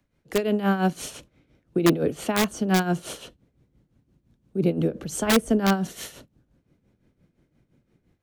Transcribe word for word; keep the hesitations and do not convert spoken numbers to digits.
good enough. We didn't do it fast enough. We didn't do it precise enough.